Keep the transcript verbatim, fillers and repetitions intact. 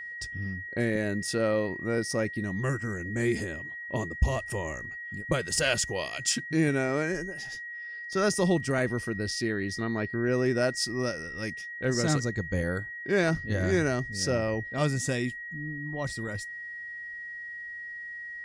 Mm. And so that's like, you know, murder and mayhem on the pot farm yep. by the Sasquatch, you know. And so that's the whole driver for this series. And I'm like, really? That's like, everybody sounds like, like a bear. Yeah. Yeah. You know, yeah. So I was going to say, watch the rest.